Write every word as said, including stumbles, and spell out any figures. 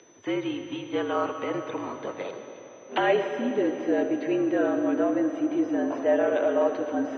Țării vizelor pentru moldoveni. I see that uh, between the Moldovan citizens there are a lot of uncertainty.